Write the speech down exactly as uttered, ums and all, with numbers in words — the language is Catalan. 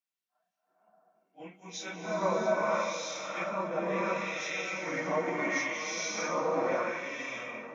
Un concepte relacionat és el de megafuncions polinòmiques superpoderades.